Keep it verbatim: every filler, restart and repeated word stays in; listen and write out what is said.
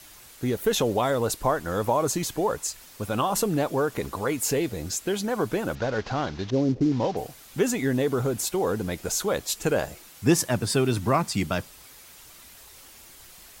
the official wireless partner of Odyssey Sports. With an awesome network and great savings, there's never been a better time to join T-Mobile. Visit your neighborhood store to make the switch today. This episode is brought to you by